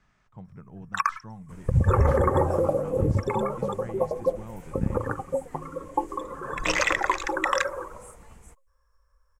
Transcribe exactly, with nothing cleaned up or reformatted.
confident or that strong, but it is, is raised as well that they